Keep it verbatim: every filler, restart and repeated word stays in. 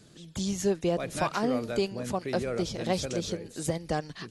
Diese werden vor allen Dingen von öffentlich-rechtlichen Sendern